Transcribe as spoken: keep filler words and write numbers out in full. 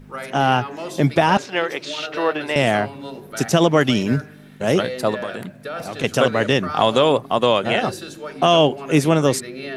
uh, ambassador extraordinaire to Telebardine, right? Right, Telebardine. Okay, Telebardine. Although, although again, oh, he's one of those